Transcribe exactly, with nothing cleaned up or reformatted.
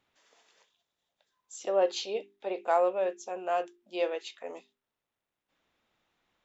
силачи прикалываются над девочками